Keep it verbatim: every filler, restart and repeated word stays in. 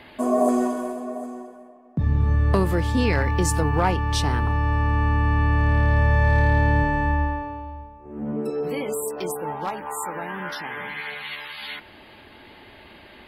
Over here is the right channel. This is the right surround channel.